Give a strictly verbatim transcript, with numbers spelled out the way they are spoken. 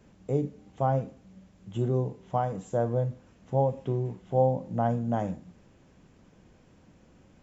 eight five zero five seven four two four nine nine